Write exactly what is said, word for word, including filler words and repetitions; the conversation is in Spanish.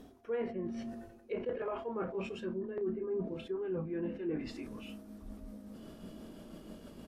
Presents. Este trabajo marcó su segunda y última incursión en los guiones televisivos.